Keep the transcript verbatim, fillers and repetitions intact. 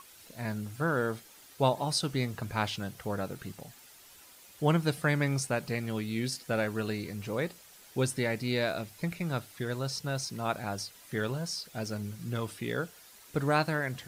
and verve, while also being compassionate toward other people. One of the framings that Daniel used that I really enjoyed was the idea of thinking of fearlessness not as fearless, as in no fear, but rather in